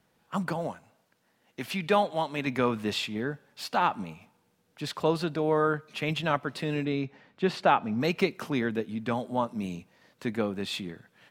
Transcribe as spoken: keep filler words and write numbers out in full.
I'm going. If you don't want me to go this year, stop me. Just close the door, change an opportunity. Just stop me. Make it clear that you don't want me to go this year.